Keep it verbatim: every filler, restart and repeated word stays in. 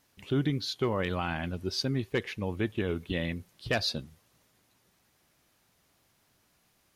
Including storyline of the semi-fictional video game Kessen.